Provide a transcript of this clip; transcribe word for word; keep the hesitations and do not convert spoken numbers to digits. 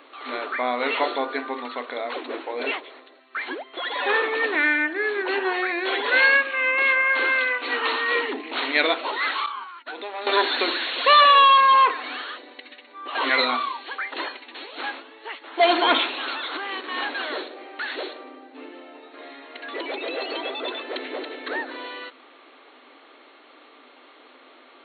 Para ver cuánto tiempo nos va a quedar de poder. Mierda. Puta madre, no estoy. Mierda. ¡Vamos!